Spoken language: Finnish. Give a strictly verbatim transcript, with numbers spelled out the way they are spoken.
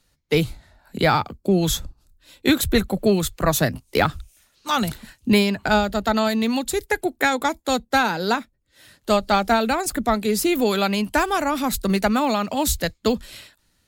ja kuusi, yksi pilkku kuusi prosenttia. Noniin. Niin, äh, tota noin, niin, mutta sitten kun käy katsoo täällä, tota, täällä Danske Bankin sivuilla, niin tämä rahasto, mitä me ollaan ostettu,